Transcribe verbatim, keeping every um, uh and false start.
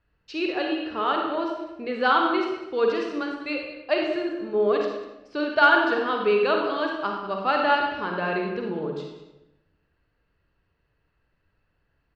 شیر علی خان اوس نظام نِس فوجس منٛز تہِ أمۍ سٕنٛز موج سلطان جہاں بیگم ٲس اکھ وفادار خانٛدارِنۍ تہٕ موج۔